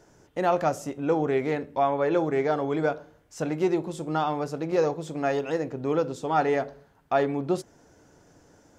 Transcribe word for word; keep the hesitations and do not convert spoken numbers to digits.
in halkaasi la wareegeen oo ama ay la wareegaan oo waliba saldhigyadii ku sugnaa ama saldhigyada ku sugnaayeen ciidanka dawladda Soomaaliya ay muddo